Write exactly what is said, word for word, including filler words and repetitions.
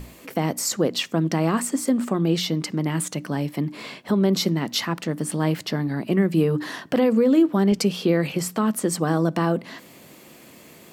that switch from diocesan formation to monastic life, and he'll mention that chapter of his life during our interview, but I really wanted to hear his thoughts as well about